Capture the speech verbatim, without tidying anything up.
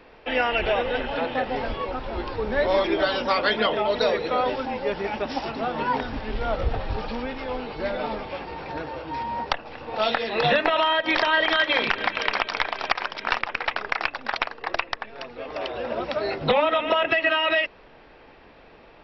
Ja, dat kan. Oh, die zijn het daar geen nog. Wat doe je? जिंदाबाद जी तालियां जी। दो number पे जनाब